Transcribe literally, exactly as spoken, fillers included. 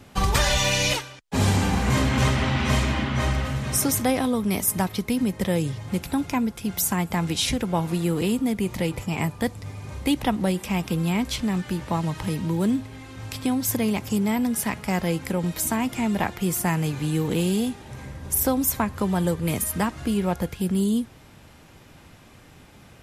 សួស្តីអស់លោកអ្នកស្ដាប់ជាទីមេត្រីនៅក្នុងកម្មវិធីផ្សាយតាមវិទ្យុរបស់ វី អូ អេ នៅរាត្រីថ្ងៃអាទិត្យទីប្រាំបីខែកញ្ញាឆ្នាំពីរពាន់ម្ភៃបួនខ្ញុំស្រីលក្ខិណានិងសហការីក្រុមផ្សាយខេមរៈភាសានៃ វី អូ អេ សូមស្វាគមន៍អស់លោកអ្នកស្ដាប់ពីរដ្ឋធានី